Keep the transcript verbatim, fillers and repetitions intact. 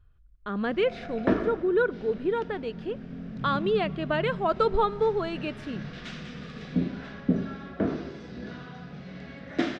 আমাদের সমুদ্রগুলোর গভীরতা দেখে আমি একেবারে হতভম্ব হয়ে গেছি!